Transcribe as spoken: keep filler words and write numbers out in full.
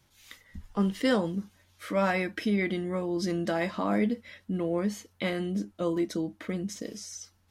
On film, Fry appeared in roles in "Die Hard", "North", and "A Little Princess".